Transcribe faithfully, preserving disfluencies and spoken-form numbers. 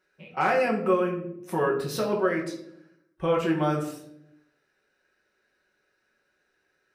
I am going for to celebrate Poetry Month